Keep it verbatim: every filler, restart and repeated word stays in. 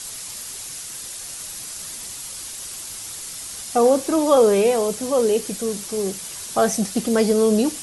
É outro rolê, é outro rolê que tu, tu fala assim, tu fica imaginando mil